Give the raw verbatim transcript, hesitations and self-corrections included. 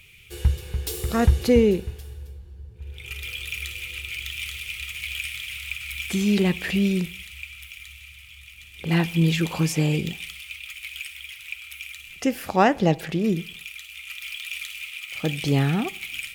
Raté. Dis la pluie, lave mes joues groseilles. T'es froide la pluie. Frotte bien.